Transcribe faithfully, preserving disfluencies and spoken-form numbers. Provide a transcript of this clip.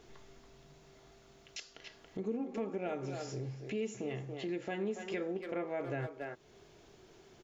Группа «Градусы». Песня «Телефонистки рвут провода».